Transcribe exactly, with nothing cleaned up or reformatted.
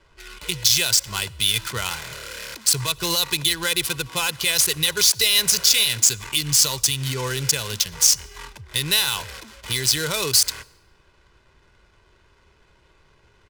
It just might be a crime. So buckle up and get ready for the podcast that never stands a chance of insulting your intelligence. And now, here's your host,